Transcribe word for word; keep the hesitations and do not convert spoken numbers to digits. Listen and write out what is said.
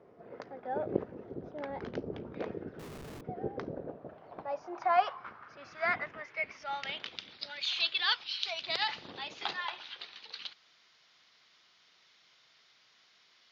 There we go. Nice and tight. So you see that? That's going to start dissolving. You want to shake it up, shake it up, nice and nice.